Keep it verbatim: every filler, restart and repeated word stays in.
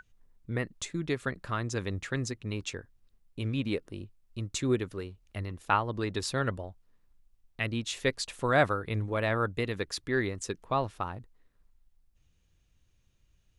meant two different kinds of intrinsic nature, immediately, intuitively, and infallibly discernible, and each fixed forever in whatever bit of experience it qualified.